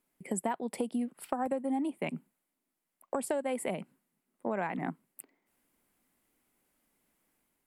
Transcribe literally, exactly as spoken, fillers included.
because that will take you farther than anything. Or so they say. What do I know?